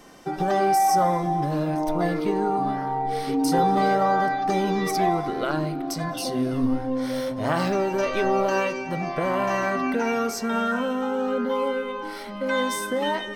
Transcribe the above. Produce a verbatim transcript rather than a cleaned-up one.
The place on earth where you tell me all the things you'd like to do. I heard that you like the bad girls, honey. Is that